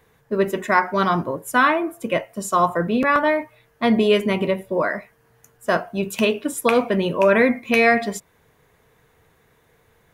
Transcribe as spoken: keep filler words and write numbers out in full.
We would subtract one on both sides to get to solve for b rather, and b is negative four. So you take the slope in the ordered pair to